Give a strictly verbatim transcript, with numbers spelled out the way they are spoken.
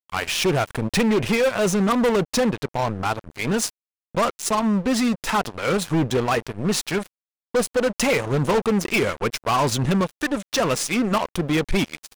I should have continued here as an humble attendant upon Madam Venus, but some busy tattlers who delight in mischief whispered a tale in Vulcan's ear which roused in him a fit of jealousy not to be appeased.